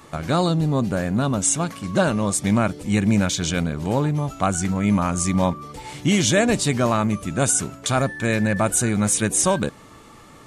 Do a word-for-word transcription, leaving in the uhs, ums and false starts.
A galamimo da je nama svaki dan osmi mart, jer mi naše žene volimo, pazimo i mazimo. I žene će galamiti da su čarape ne bacaju na sred sobe,